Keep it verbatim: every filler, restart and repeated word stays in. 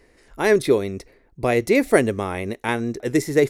I am joined by a dear friend of mine, and this is a